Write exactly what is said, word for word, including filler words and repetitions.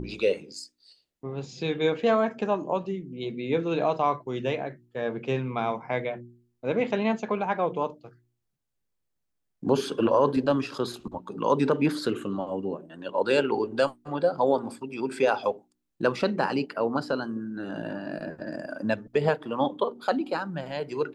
مش جاهز. بس بيبقى في أوقات كده القاضي بي- بيفضل يقاطعك ويضايقك بكلمة أو حاجة، وده بيخليني أنسى كل حاجة وأتوتر. بص، القاضي ده مش خصمك، القاضي ده بيفصل في الموضوع. يعني القضية اللي قدامه ده هو المفروض يقول فيها حكم. لو شد عليك او مثلا آه، نبهك لنقطة، خليك يا عم هادي وارجع